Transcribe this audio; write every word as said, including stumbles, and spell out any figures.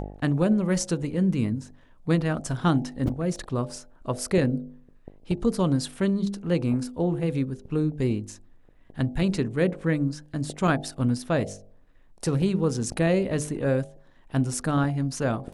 And when the rest of the Indians went out to hunt in waistcloths of skin, he put on his fringed leggings all heavy with blue beads, and painted red rings and stripes on his face, till he was as gay as the earth and the sky himself.